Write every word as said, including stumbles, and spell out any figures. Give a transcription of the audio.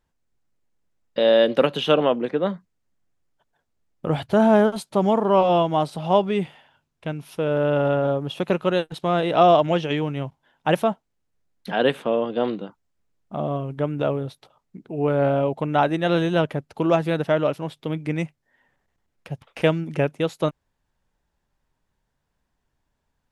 آه، انت رحت شرم قبل كده؟ رحتها يا اسطى مرة مع صحابي. كان في، مش فاكر قرية اسمها ايه، اه امواج عيون يو، عارفها؟ عارفها، اه جامدة. اه جامدة اوي يا اسطى. و... وكنا قاعدين يلا ليلة، كانت كل واحد فينا دافع له ألفين وستمية جنيه. كانت كام، كانت يا اسطى